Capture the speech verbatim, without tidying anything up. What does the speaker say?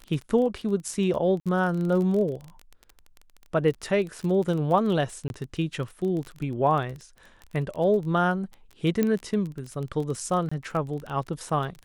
He thought he would see Old Man no more. But it takes more than one lesson to teach a fool to be wise, and Old Man hid in the timbers until the sun had travelled out of sight.